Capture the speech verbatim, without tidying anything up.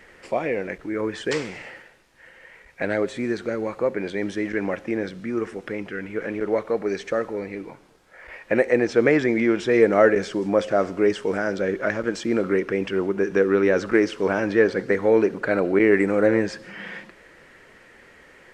Fire, like we always say. And I would see this guy walk up, and his name's Adrian Martinez, beautiful painter, and he and he would walk up with his charcoal, and he'd go. And and it's amazing. You would say an artist who must have graceful hands. I, I haven't seen a great painter with, that, that really has graceful hands yet. It's like they hold it kind of weird, you know what I mean? It's,